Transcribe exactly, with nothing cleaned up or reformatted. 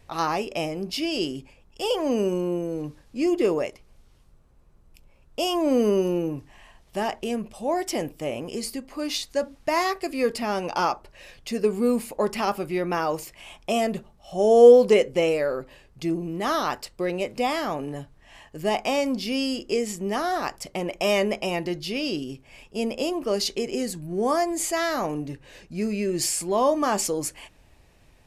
I N G. Ing. You do it. Ing. The important thing is to push the back of your tongue up to the roof or top of your mouth and hold it there. Do not bring it down. The N G is not an N and a G. In English, it is one sound. You use slow muscles